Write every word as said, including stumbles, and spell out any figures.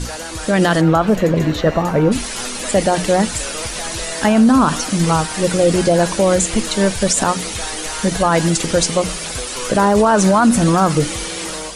"You're not in love with her ladyship, are you?" said Doctor X. "I am not in love with Lady Delacour's picture of herself," replied Mister Percival, "but I was once in love with